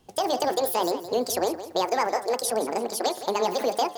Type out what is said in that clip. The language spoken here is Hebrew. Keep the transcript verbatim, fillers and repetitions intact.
יותר ויותר עובדים ישראלים יהיו עם כישורים ויעבדו בעבודות עם הכישורים. עבודות עם כישורים הם גם ירוויחו יותר